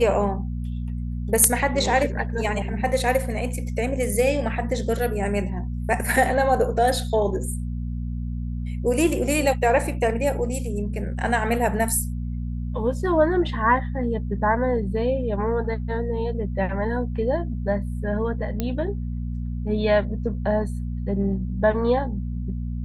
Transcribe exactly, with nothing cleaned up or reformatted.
اه بس ما حدش هي عارف، فكرة يعني ما حدش عارف ان انت بتتعمل ازاي، وما حدش جرب يعملها. ف- فانا ما دقتهاش خالص. قولي لي قولي لي لو تعرفي بتعمليها، قولي لي يمكن انا اعملها بنفسي. بصي، هو انا مش عارفه هي بتتعمل ازاي، يا ماما دايما هي اللي بتعملها وكده، بس هو تقريبا هي بتبقى س- الباميه